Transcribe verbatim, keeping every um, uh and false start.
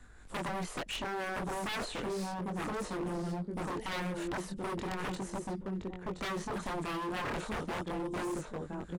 for the reception of the mistress, the consul, with an air of disappointed criticism. There is nothing very wonderful about all this.